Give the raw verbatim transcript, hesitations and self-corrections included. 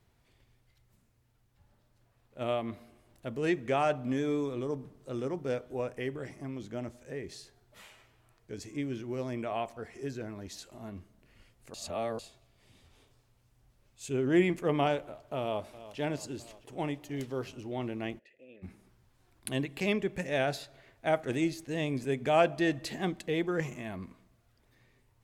Um, I believe God knew a little, a little bit what Abraham was going to face, because he was willing to offer his only son for ours. So reading from my, uh, Genesis twenty-two, verses one to nineteen. And it came to pass after these things that God did tempt Abraham